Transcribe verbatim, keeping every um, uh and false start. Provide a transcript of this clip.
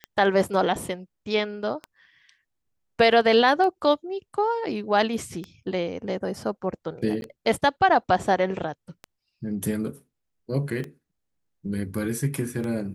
tal vez no las entiendo, pero del lado cómico igual y sí, le, le doy esa oportunidad. Sí, Está para pasar el rato. entiendo. Ok, me parece que ese era